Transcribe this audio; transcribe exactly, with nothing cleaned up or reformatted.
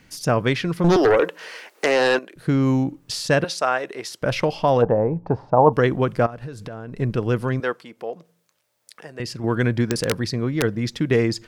salvation from the Lord, and who set aside a special holiday to celebrate what God has done in delivering their people. And they said, we're going to do this every single year. These two days